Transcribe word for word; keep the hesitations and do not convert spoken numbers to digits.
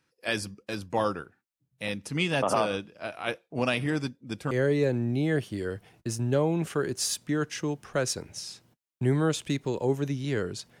as as barter. And to me, that's uh-huh. a I, when I hear the the term. The area near here is known for its spiritual presence. Numerous people over the years